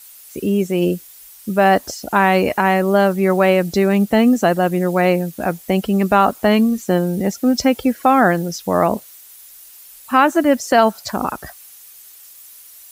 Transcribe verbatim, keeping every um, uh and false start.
It's easy. But I I love your way of doing things. I love your way of, of thinking about things, and it's going to take you far in this world. Positive self-talk.